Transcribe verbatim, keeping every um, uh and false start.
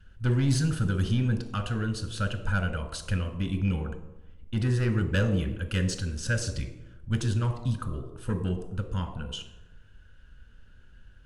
The reason for the vehement utterance of such a paradox cannot be ignored. It is a rebellion against a necessity which is not equal for both the partners.